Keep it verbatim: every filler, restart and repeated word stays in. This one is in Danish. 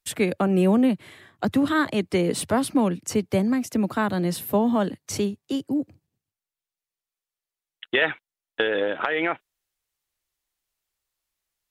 huske at nævne. Og du har et øh, spørgsmål til Danmarksdemokraternes forhold til E U. Ja, øh, hej Inger.